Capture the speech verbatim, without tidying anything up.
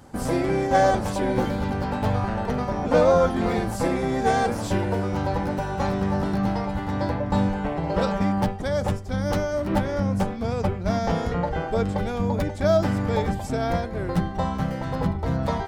See that it's true. Lord, you can see that it's true. Well, he could pass his time around some other line, but you know he chose a space beside her.